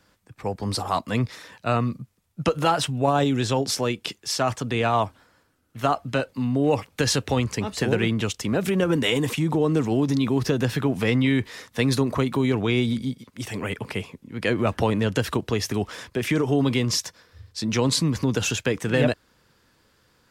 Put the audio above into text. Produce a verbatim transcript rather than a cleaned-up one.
the problems are happening. Um, but that's why results like Saturday are that bit more disappointing Absolutely. to the Rangers team. Every now and then, if you go on the road and you go to a difficult venue, things don't quite go your way, you, you think, right, okay, we get out to a point there, difficult place to go. But if you're at home against St Johnstone, with no disrespect to them, yep.